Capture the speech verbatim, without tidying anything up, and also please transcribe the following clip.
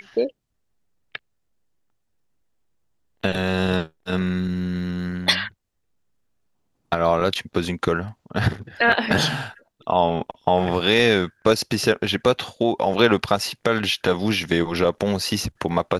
Euh, hum, alors là, tu me poses une colle. Ah, ok. En, en vrai, euh, pas spécial. J'ai pas trop. En vrai, le principal, je t'avoue, je vais au Japon aussi. C'est pour ma, pa-